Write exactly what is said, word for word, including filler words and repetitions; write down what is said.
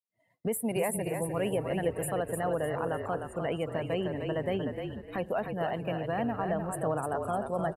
باسم رئاسة الجمهورية بأن الاتصال تناول العلاقات الثنائية بين البلدين، حيث أثنى الجانبان على مستوى العلاقات وما